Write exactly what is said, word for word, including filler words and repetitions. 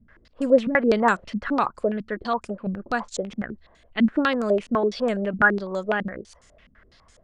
He was ready enough to talk when Mister Tulkinghorn questioned him, and finally told him the bundle of letters.